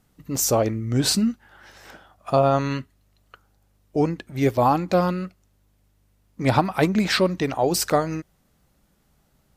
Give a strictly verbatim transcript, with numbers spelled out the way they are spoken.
sein müssen. Ähm, und wir waren dann, wir haben eigentlich schon den Ausgang